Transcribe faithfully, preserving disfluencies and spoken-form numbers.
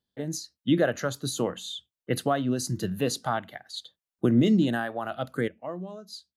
You got to trust the source. It's why you listen to this podcast. When Mindy and I want to upgrade our wallets,